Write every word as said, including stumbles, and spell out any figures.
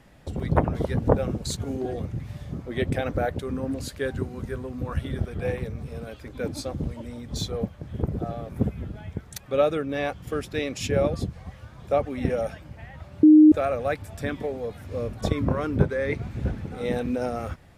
We, when we get done with school and we get kind of back to a normal schedule, we'll get a little more heat of the day, and, and I think that's something we need. So, um, but other than that, first day in Shells, thought we uh, thought I liked the tempo of, of team run today, and uh,